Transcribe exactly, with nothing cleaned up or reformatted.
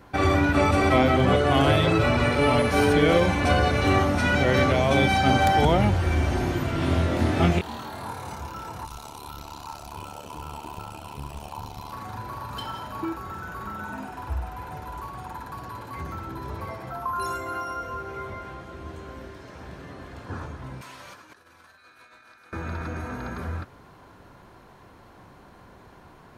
Five of a kind, times two, thirty dollars times four, one hundred.